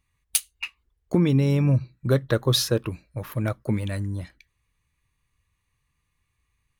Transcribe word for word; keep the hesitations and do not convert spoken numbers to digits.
Kkumi n'emu gattako ssatu ofuna kkumi na nnya.